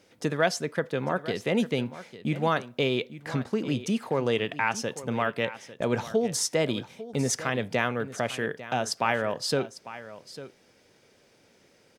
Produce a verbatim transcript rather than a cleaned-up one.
to the rest of the crypto market. If anything, market, you'd anything, want a you'd completely want a decorrelated completely asset to the market asset that would market hold steady would hold in this kind of downward pressure kind of downward uh, spiral. Pressure, so, uh, spiral. So